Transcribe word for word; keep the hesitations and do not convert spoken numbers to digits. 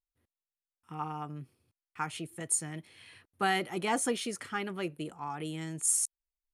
um, how she fits in. But I guess, like, she's kind of like the audience